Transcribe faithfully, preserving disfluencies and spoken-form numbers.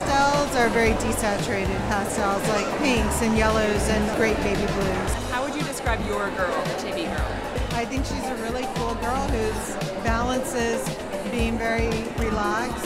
Pastels are very desaturated pastels, like pinks and yellows and great baby blues. How would you describe your girl, the T V girl? I think she's a really cool girl who balances being very relaxed